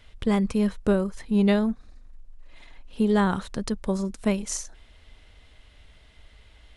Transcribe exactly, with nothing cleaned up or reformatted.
Plenty of both, you know. He laughed at the puzzled face.